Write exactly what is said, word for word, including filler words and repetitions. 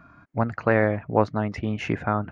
When Claire was nineteen she found